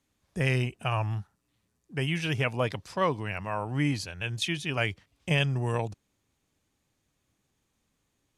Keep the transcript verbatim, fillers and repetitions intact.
they um they usually have like a program or a reason, and it's usually like end world